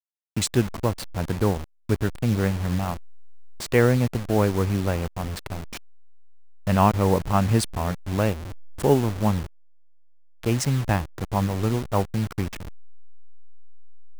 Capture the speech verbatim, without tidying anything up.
She stood close by the door, with her finger in her mouth, staring at the boy where he lay upon his couch. And Otto, upon his part, lay, full of wonder, gazing back upon the little elfin creature.